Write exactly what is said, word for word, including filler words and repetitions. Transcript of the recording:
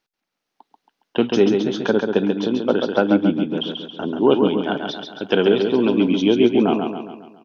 Tots ells es caracteritzen per estar dividides en dues meitats a través d'una divisió diagonal.